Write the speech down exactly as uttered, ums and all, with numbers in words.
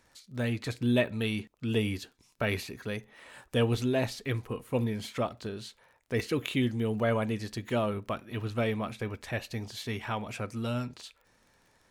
they just let me lead, basically. There was less input from the instructors. They still cued me on where I needed to go, but it was very much they were testing to see how much I'd learnt.